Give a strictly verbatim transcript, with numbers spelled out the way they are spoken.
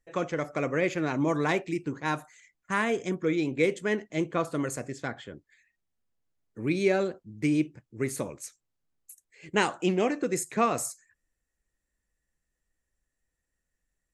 culture of collaboration are more likely to have high employee engagement and customer satisfaction. Real deep results. Now, in order to discuss